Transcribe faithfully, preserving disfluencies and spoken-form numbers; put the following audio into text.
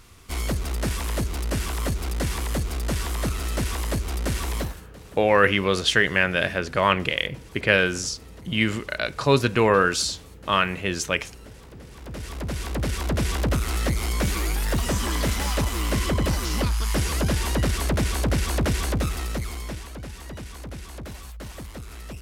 or he was a straight man that has gone gay, because you've uh, closed the doors on his like